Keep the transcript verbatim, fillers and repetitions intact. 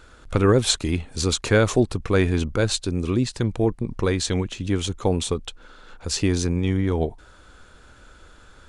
Paderewski is as careful to play his best in the least important place in which he gives a concert as he is in New York.